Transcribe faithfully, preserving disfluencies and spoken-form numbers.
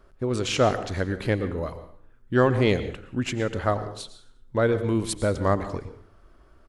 It was a shock to have your candle go out. Your own hand, reaching out to Howells, might have moved spasmodically.